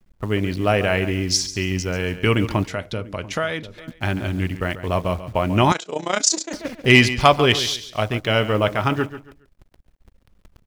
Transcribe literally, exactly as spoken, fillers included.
probably in his late eighties. He's a building contractor by trade and a nudibranch lover by night almost. He's published, I think, over like one hundred